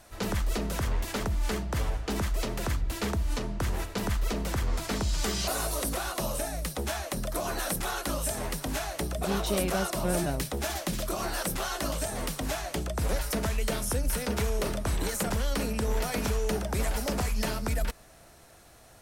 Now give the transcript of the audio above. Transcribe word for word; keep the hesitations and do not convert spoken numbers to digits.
D J Best Promo. Con las manos, este baile ya se encendió y esa mami lo bailó. Mira cómo baila, mira.